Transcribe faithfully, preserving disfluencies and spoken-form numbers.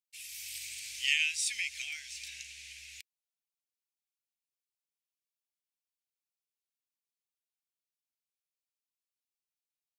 Yeah, there's too many cars, man.